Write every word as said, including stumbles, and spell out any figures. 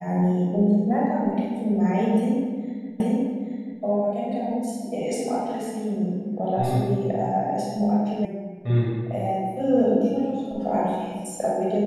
يعني كنت سمعت عن مكان في المعادي. هو مكان كان اسم- اسمه أكل صيني، ولا امم سوري، آه اسمه أكل. امم آه، دي اللي دي اللي شفته في على الفيس قبل كده.